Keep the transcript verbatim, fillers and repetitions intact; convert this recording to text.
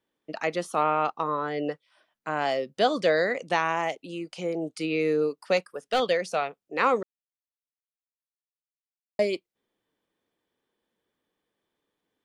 I just saw on uh, Builder that you can do quick with Builder. So now I'm